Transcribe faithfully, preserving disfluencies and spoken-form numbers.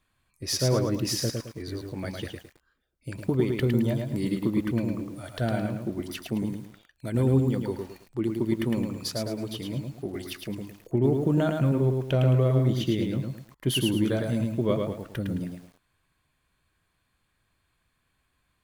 essaawa ziri ssatu ez'okumakya. Enkuba etonnya ng'eri ku bitundu ataano ku buli kikumi nga n'obunnyogovu buli ku bitundu nsanvu mu kimu ku buli kikumi. Ku lwokuna n'olwokutaano lwa wiiki eno tusuubira enkuba okutonnya.